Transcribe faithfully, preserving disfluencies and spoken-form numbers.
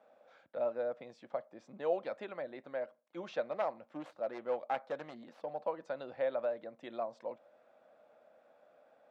Där eh, finns ju faktiskt några till och med lite mer okända namn fostrade i vår akademi som har tagit sig nu hela vägen till landslag.